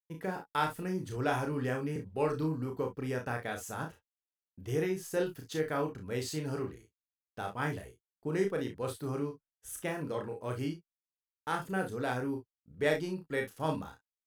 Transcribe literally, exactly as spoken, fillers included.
यिनका आफ्नै झोलाहरू ल्याउने बढ्दो लोकप्रियताका साथ, धेरै सेल्फ चेकआउट मेसिनहरूले तपाईँलाई कुनै पनि वस्तुहरू स्क्यान गर्नुअघि आफ्ना झोलाहरू ब्यागिङ प्लेटफर्ममा